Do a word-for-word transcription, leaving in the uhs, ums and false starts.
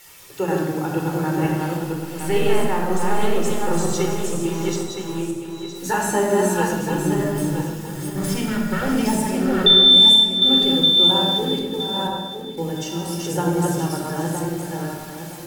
to radu a dokonale zejména rozmanitost prostředí uvnitř zásadní zase musíme velmi jasně proti doktorátu společnost zaměstnavatele